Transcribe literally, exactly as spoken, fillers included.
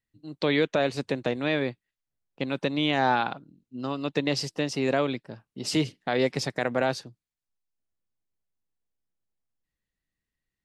un Toyota del setenta y nueve que no tenía, no, no tenía asistencia hidráulica. Y sí, había que sacar brazo.